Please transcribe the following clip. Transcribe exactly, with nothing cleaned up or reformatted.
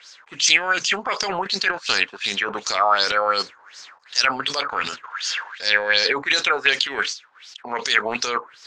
que tinha, tinha um papel muito interessante, assim, de educar, era, era muito bacana. É, eu queria trazer aqui hoje uma pergunta